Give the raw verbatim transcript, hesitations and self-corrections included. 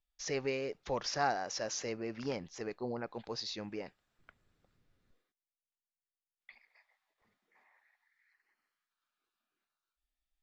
se ve forzada, o sea, se ve bien, se ve como una composición bien.